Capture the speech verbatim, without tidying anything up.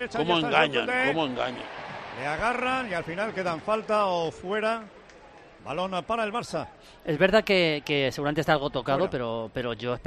Cómo engañan, cómo engañan. Le agarran y al final quedan falta o fuera. Balón para el Barça. Es verdad que, que seguramente está algo tocado, pero, pero yo